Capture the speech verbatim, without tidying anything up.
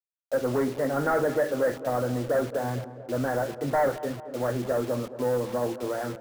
at the weekend. I know they get the red card and he goes down. Lamela, it's embarrassing the way he goes on the floor and rolls around.